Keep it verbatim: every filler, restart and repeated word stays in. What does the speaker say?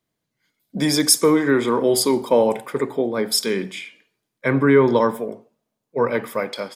These exposures are also called critical life stage, embryo-larval, or egg fry tests.